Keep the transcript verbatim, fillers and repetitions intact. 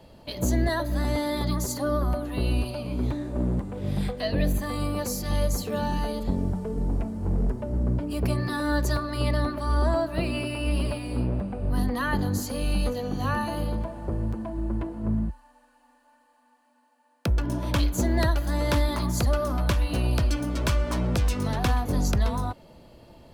It's a never-ending story. Everything you say is right. You cannot tell me don't worry when I don't see the light. It's a never-ending story. My life is no